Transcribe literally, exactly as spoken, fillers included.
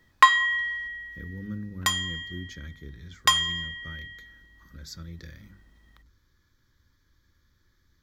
A woman wearing a blue jacket is riding a bike on a sunny day.